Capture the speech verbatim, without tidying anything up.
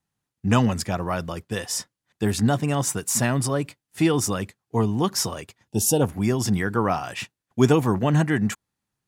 No one's got a ride like this. There's nothing else that sounds like, feels like, or looks like the set of wheels in your garage. With over one hundred twenty